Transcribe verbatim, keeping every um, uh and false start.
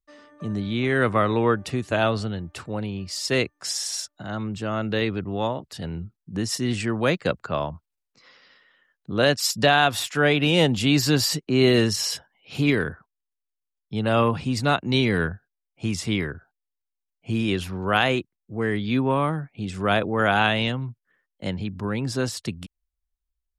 in the year of our Lord two thousand twenty-six. I'm John David Walt, and this is your wake-up call. Let's dive straight in. Jesus is here. You know, he's not near, he's here. He is right where you are, he's right where I am, and he brings us together